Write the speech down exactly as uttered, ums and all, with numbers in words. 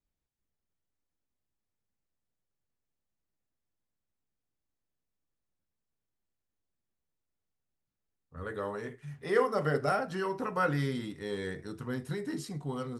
Ah, legal. E- Eu, na verdade, eu trabalhei, eh, eu trabalhei trinta e cinco anos